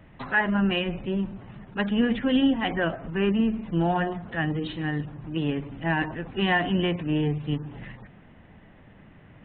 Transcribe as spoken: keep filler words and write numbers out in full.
I'm a M S D, but usually has a very small transitional V S, uh, inlet V S D.